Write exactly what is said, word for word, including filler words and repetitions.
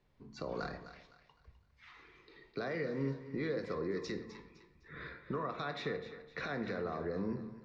走来。来人越走越近，努尔哈赤看着老人